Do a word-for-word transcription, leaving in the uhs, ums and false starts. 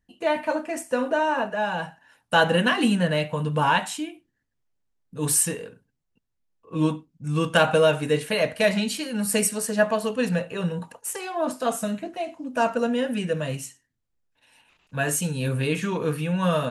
E tem aquela questão da, da, da adrenalina, né? Quando bate, o, se- lu- lutar pela vida é diferente. É porque a gente, não sei se você já passou por isso, mas eu nunca passei uma situação que eu tenho que lutar pela minha vida, mas. Mas assim, eu vejo, eu vi uma.